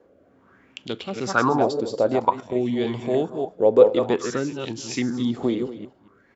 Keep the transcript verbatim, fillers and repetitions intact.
The class assignment was to study about Ho Yuen Ho, Robert Ibbetson, and Sim Yi Hui.